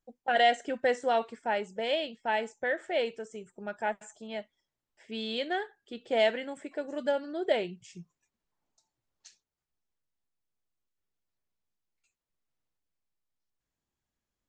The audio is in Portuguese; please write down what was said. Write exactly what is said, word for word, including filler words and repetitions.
Parece que o pessoal que faz bem faz perfeito, assim, fica uma casquinha fina que quebra e não fica grudando no dente.